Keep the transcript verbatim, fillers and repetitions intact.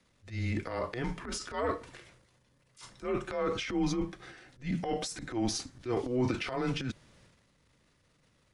the uh, Empress card. Third card shows up the obstacles the, or the challenges